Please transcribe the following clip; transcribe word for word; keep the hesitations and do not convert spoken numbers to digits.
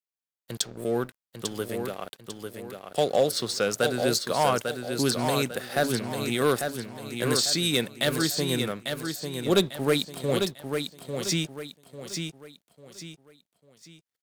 and toward and the living God. The living God. Paul also says that it is God who has made the heaven and the earth and the sea and everything in them. What a great point. What a great point. See, see, see,